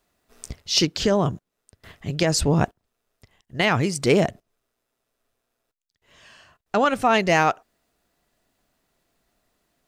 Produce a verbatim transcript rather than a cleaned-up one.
She'd kill him. And guess what? Now he's dead. I want to find out